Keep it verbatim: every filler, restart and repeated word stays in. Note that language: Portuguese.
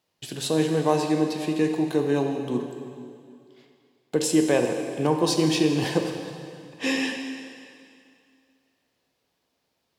instruções, mas basicamente eu fiquei com o cabelo duro. Parecia pedra, não conseguia mexer nele.